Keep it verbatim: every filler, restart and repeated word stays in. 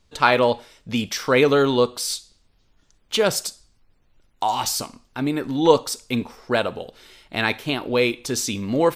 title. The trailer looks just awesome. I mean, it looks incredible. And I can't wait to see more